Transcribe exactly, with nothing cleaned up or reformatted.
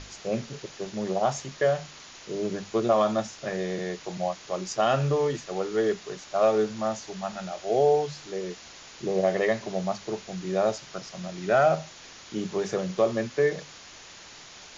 existente porque es muy básica. Eh, después la van eh, como actualizando y se vuelve pues cada vez más humana la voz, le, le agregan como más profundidad a su personalidad y pues eventualmente